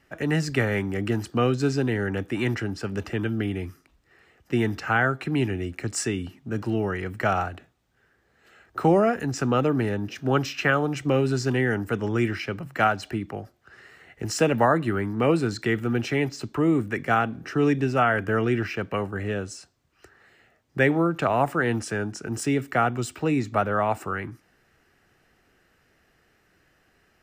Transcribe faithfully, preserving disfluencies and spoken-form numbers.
and his gang against Moses and Aaron at the entrance of the tent of meeting. The entire community could see the glory of God. Korah and some other men once challenged Moses and Aaron for the leadership of God's people. Instead of arguing, Moses gave them a chance to prove that God truly desired their leadership over his. They were to offer incense and see if God was pleased by their offering.